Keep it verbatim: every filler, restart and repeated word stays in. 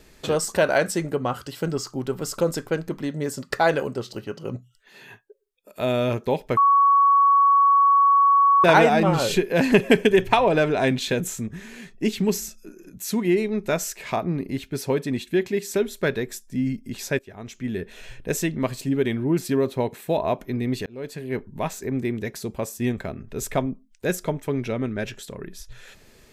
Du hast keinen einzigen gemacht. Ich finde das gut. Du bist konsequent geblieben. Hier sind keine Unterstriche drin. Äh, doch, bei den Power-Level einschätzen. Ich muss zugeben, das kann ich bis heute nicht wirklich, selbst bei Decks, die ich seit Jahren spiele. Deswegen mache ich lieber den Rule Zero Talk vorab, indem ich erläutere, was in dem Deck so passieren kann. Das, kann, das kommt von German Magic Stories.